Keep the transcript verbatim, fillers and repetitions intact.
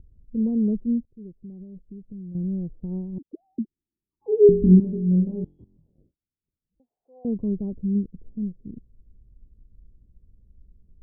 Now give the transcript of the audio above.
When one listens to its never-ceasing murmur of far out, the soul goes out to meet eternity.